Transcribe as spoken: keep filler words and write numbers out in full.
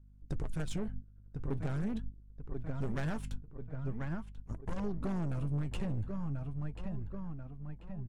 the professor, the guide, the raft, the raft are all gone out of my ken, gone out of my ken, gone out of my ken.